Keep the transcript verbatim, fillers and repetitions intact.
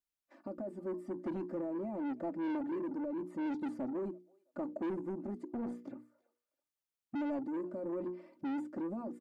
Оказывается, три короля никак не могли договориться между собой, какой выбрать остров. Молодой король не скрывался